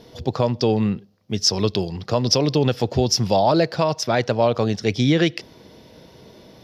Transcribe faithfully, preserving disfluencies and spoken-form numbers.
Nachbarkanton mit Solothurn. Kanton Solothurn hat vor kurzem Wahlen gehabt, zweiter Wahlgang in die Regierung.